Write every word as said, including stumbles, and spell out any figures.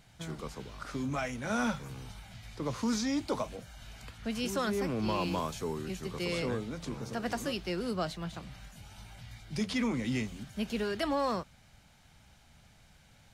中華そばうまいなとか藤井とかも藤井そうなんです。さっきまあまあ醤油中華そば食べたすぎてウーバーしましたもん。できるんや家に。できる。でも